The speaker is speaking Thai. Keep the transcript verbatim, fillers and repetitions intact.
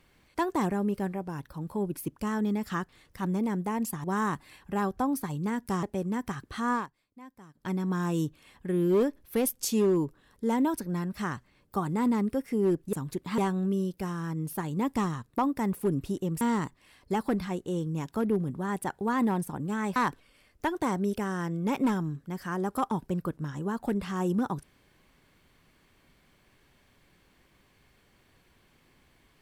ตั้งแต่เรามีการระบาดของโควิด สิบเก้า เนี่ยนะคะคำแนะนำด้านสาธารณสุขว่าเราต้องใส่หน้ากากเป็นหน้ากากผ้าหน้ากากอนามัยหรือเฟสชิลด์แล้วนอกจากนั้นค่ะก่อนหน้านั้นก็คือ สองจุดห้า ยังมีการใส่หน้ากากป้องกันฝุ่น พี เอ็ม ห้า และคนไทยเองเนี่ยก็ดูเหมือนว่าจะว่านอนสอนง่ายค่ะตั้งแต่มีการแนะนำนะคะแล้วก็ออกเป็นกฎหมายว่าคนไทยเมื่อออก